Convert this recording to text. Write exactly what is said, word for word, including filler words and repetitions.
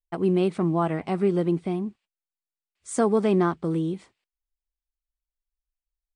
that we made from water every living thing? So will they not believe?